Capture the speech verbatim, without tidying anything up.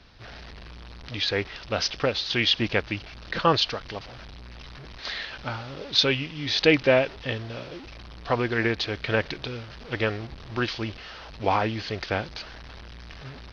You say less depressed, so you speak at the construct level. Uh, so you, you state that, and uh, probably a good idea to connect it to, again, briefly, why you think that.